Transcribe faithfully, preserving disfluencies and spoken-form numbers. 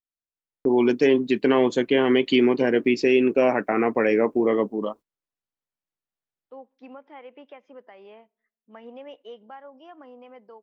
तो बोले थे जितना हो सके हमें कीमोथेरेपी से इनका हटाना पड़ेगा पूरा का पूरा। तो कीमोथेरेपी कैसी बताइए? महीने में एक बार होगी या महीने में दो?